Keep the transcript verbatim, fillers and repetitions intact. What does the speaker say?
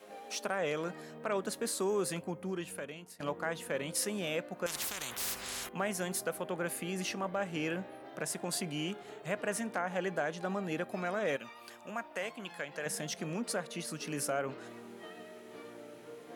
mostrar ela para outras pessoas, em culturas diferentes, em locais diferentes, em épocas diferentes. Mas antes da fotografia existe uma barreira para se conseguir representar a realidade da maneira como ela era. Uma técnica interessante que muitos artistas utilizaram